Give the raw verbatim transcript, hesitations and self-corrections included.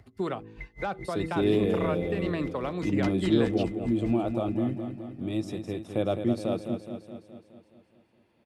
cultura, l'actualité, l'entretenimento, la musique, une mesure bon, plus ou moins attendue, mais c'était très rapide, ça a tout.